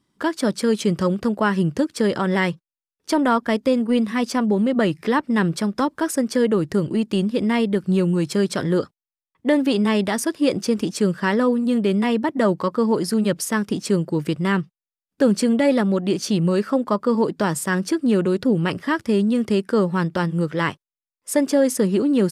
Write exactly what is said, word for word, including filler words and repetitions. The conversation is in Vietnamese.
các trò chơi truyền thống thông qua hình thức chơi online. Trong đó cái tên Win hai bốn bảy Club nằm trong top các sân chơi đổi thưởng uy tín hiện nay được nhiều người chơi chọn lựa. Đơn vị này đã xuất hiện trên thị trường khá lâu nhưng đến nay bắt đầu có cơ hội du nhập sang thị trường của Việt Nam. Tưởng chừng đây là một địa chỉ mới không có cơ hội tỏa sáng trước nhiều đối thủ mạnh khác, thế nhưng thế cờ hoàn toàn ngược lại. Sân chơi sở hữu nhiều